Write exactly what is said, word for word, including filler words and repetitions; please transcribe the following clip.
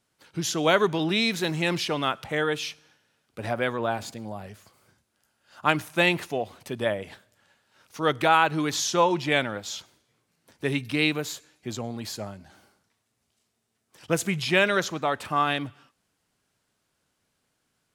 Whosoever believes in him shall not perish, but have everlasting life. I'm thankful today for a God who is so generous that he gave us his only Son. Let's be generous with our time,